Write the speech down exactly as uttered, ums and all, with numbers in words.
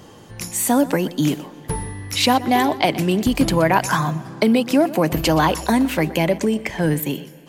Celebrate you. Shop now at minky couture dot com and make your fourth of July unforgettably cozy.